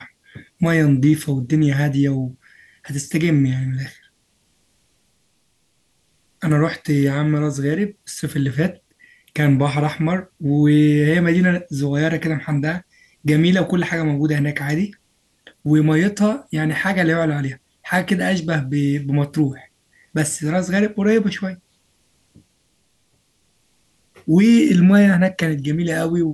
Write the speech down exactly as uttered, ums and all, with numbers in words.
مية نظيفة والدنيا هادية وهتستجم يعني من الآخر. أنا رحت يا عم راس غارب الصيف اللي فات. كان بحر أحمر وهي مدينة صغيرة كده محندقة، جميلة وكل حاجة موجودة هناك عادي. وميتها يعني حاجة لا يعلى عليها، حاجة كده أشبه ب- بمطروح، بس راس غارب قريبة شوية. والمياه هناك كانت جميلة قوي،